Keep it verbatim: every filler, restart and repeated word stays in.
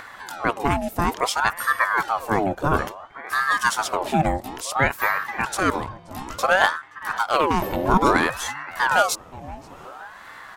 with ninety-five percent of carpet removal for your car. All of this is computer, smartphone, and tablet. Today, the internet incorporates and makes